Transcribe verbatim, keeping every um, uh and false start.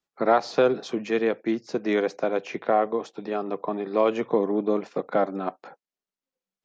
Russell suggerì a Pitts di restare a Chicago studiando con il logico Rudolph Carnap.